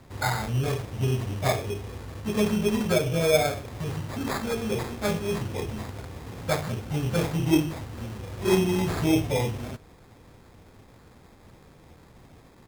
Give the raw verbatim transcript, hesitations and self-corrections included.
are not going to be targeted. Because we believe that there are constitutionally established bodies that can investigate any so-called